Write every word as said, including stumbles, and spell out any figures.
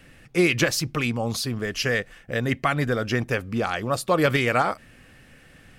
e Jesse Plemons invece eh, nei panni dell'agente F B I, una storia vera